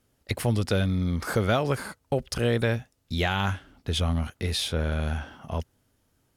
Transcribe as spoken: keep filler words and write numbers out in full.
Ik vond het een geweldig optreden. Ja, de zanger is uh, al